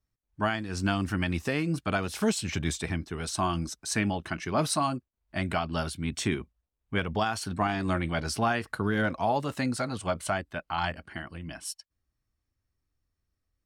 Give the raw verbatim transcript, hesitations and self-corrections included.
Brian is known for many things, but I was first introduced to him through his songs Same Old Country Love Song and God Loves Me Too. We had a blast with Brian learning about his life, career, and all the things on his website that I apparently missed.